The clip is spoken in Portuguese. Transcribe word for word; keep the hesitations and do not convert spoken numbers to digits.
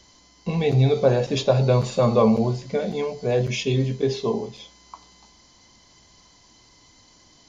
Um menino parece estar dançando a música em um prédio cheio de pessoas.